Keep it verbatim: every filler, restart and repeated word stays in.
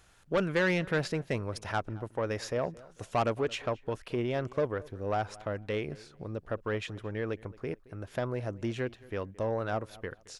One very interesting thing was to happen before they sailed, the thought of which helped both Katie and Clover through the last hard days, when the preparations were nearly complete and the family had leisure to feel dull and out of spirits.